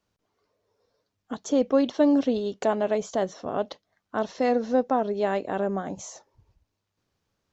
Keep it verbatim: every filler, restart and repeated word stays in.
Atebwyd fy ngri gan yr Eisteddfod ar ffurf y bariau ar y maes.